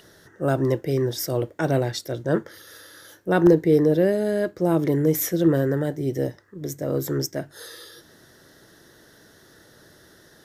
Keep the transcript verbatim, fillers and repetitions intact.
Labne peyniri olup aralashtirdim. Labne peyniri plavlenniy sirmi nima deydi bizda o'zimizda.